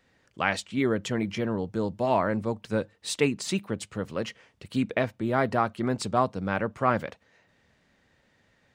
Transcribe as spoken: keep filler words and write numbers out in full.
Last year, Attorney General Bill Barr invoked the state secrets privilege to keep F B I documents about the matter private.